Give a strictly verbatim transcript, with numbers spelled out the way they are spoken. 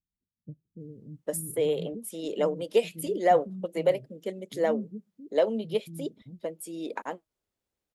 بس أنتِ لو نجحتِ لو خدي بالِك من كلمة لو، لو نجحتِ فأنتِ